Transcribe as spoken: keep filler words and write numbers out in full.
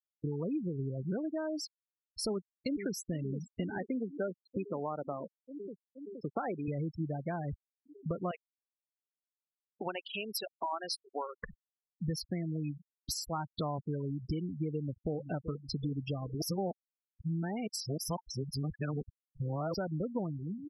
lazily, like, really, guys? So it's interesting, and I think it does speak a lot about society. I hate to be that guy, but, like, when it came to honest work, this family slacked off, really, didn't give in the full effort to do the job. So, Max, what's up? Well, they're going,